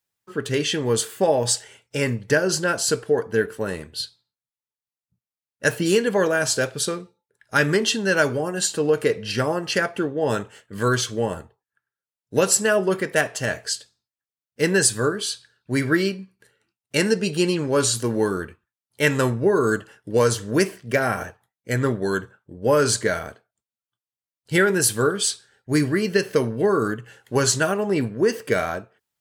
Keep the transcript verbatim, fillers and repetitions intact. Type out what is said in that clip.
interpretation was false and does not support their claims. At the end of our last episode, I mentioned that I want us to look at John chapter one, verse one. Let's now look at that text. In this verse, we read, "In the beginning was the Word, and the Word was with God, and the Word was God." Here in this verse, we read that the Word was not only with God,